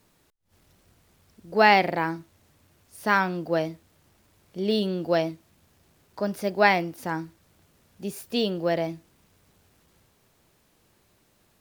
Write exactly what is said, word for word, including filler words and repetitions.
guerra, sangue, lingue, conseguenza, distinguere.